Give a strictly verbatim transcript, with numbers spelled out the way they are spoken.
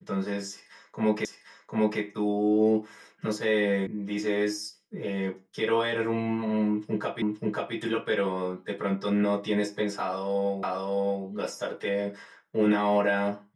Entonces, como que, como que tú, no sé, dices, eh, quiero ver un, un, capi- un capítulo, pero de pronto no tienes pensado gastarte una hora